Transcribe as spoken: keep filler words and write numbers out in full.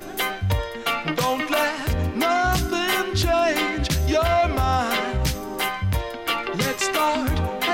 Don't let nothing change your mind. Let's start